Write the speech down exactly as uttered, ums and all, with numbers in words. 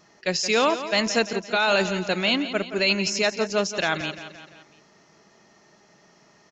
Cació pensa trucar a l'Ajuntament per poder iniciar tots els tràmits.